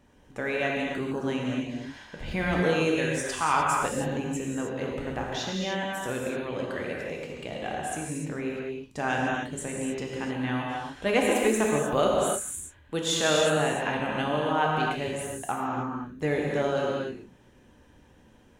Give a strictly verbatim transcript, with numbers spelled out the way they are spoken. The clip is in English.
three, I've been Googling, and apparently there's talks, but nothing's in the in production yet. So it'd be really great if they could get uh, season three done, because I need to kind of know. But I guess it's based off of books, which shows that I don't know a lot, because um, they're the